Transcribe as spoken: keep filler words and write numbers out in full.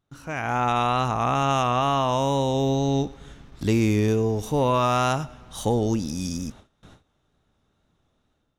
好，榴花后裔。